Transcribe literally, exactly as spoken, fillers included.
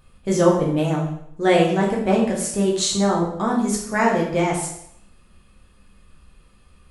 His open mail lay like a bank of stage snow on his crowded desk.